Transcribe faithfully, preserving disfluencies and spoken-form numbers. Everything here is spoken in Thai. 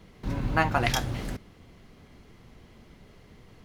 นั่งก่อนเลยครับ